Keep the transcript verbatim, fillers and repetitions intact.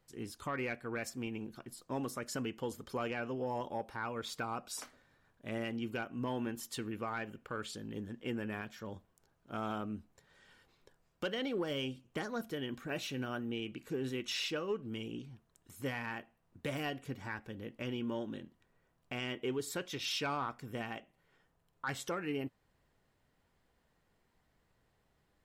is cardiac arrest, meaning it's almost like somebody pulls the plug out of the wall, all power stops, and you've got moments to revive the person in the, in the natural. Um, but anyway, that left an impression on me because it showed me that bad could happen at any moment. And it was such a shock that I started in